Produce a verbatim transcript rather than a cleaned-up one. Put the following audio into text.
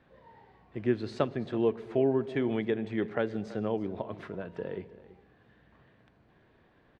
It gives us something to look forward to when we get into your presence, and oh, we long for that day.